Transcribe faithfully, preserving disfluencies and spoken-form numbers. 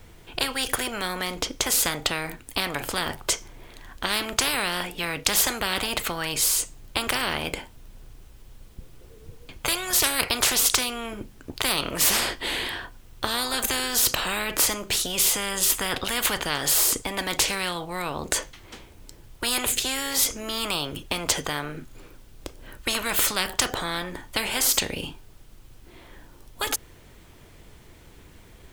a weekly moment to center and reflect. I'm Dara, your disembodied voice and guide. Things are interesting things. All of those parts and pieces that live with us in the material world. We infuse meaning into them. We reflect upon their history. What